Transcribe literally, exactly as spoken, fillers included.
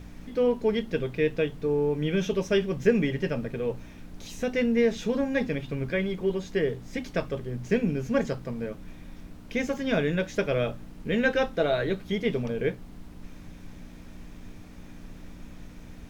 と小切手と携帯と身分証と財布を全部入れてたんだけど、喫茶店で商談相手の人迎えに行こうとして席立った時に全部盗まれちゃったんだよ。警察には連絡したから、連絡あったらよく聞いていてもらえる？